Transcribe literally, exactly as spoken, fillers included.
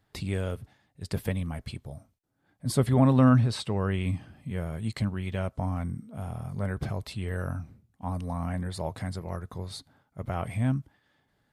of is defending my people. And so if you want to learn his story, yeah, you can read up on uh, Leonard Peltier online. There's all kinds of articles about him.